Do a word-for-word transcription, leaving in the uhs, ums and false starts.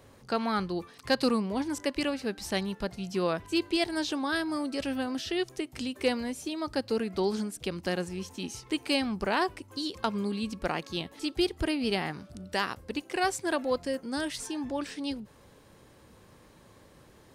команду, которую можно скопировать в описании под видео. Теперь нажимаем и удерживаем Shift и кликаем на Сима, который должен с кем-то развестись. Тыкаем брак и обнулить браки. Теперь проверяем. Да, прекрасно работает. Наш Сим больше не